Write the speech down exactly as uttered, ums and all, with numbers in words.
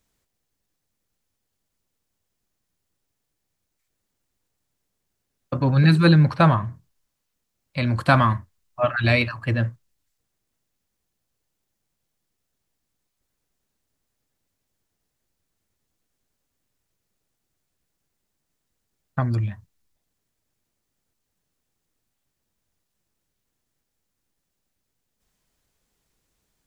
طب وبالنسبة للمجتمع، المجتمع بره العيلة وكده. الحمد لله.